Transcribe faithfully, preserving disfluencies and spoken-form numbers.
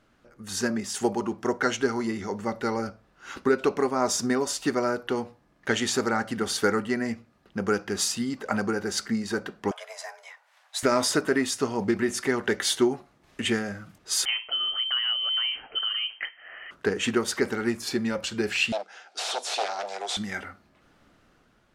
v zemi svobodu pro každého jejího obyvatele. Bude to pro vás milostivé léto, každý se vrátí do své rodiny, nebudete sít a nebudete sklízet plodiny země. Zdá se tedy z toho biblického textu, že té židovské tradici měl především sociální rozměr.